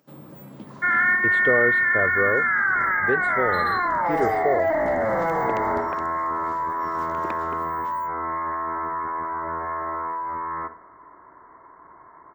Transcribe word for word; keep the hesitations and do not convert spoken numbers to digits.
It stars Favreau, Vince Vaughn, Peter Falk.